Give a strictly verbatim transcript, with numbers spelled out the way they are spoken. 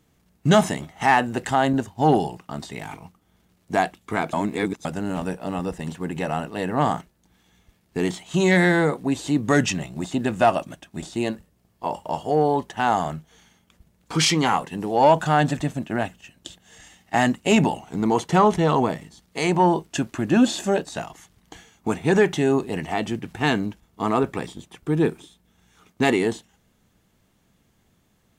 Nothing had the kind of hold on Seattle that perhaps other than other, and other things were to get on it later on. That it's here we see burgeoning, we see development, we see an, a, a whole town pushing out into all kinds of different directions, and able, in the most telltale ways, able to produce for itself what hitherto it had had to depend on other places to produce. That is,